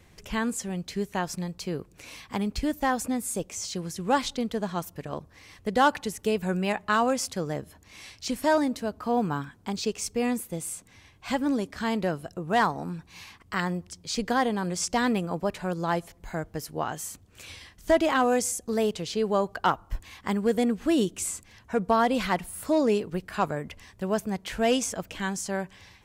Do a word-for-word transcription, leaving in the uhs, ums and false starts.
cancer in two thousand two, and in two thousand six she was rushed into the hospital. The doctors gave her mere hours to live. She fell into a coma, and she experienced this heavenly kind of realm, and she got an understanding of what her life purpose was. thirty hours later, she woke up, and within weeks, her body had fully recovered. There wasn't a trace of cancer